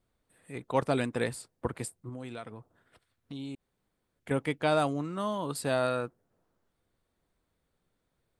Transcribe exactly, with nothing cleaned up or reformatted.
eh, córtalo en tres, porque es muy largo. Y creo que cada uno, o sea,